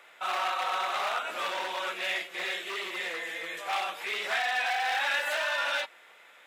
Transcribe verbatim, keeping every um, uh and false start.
रोने के लिए काफी है।